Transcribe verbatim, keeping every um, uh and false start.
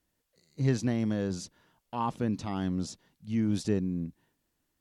his name is oftentimes used in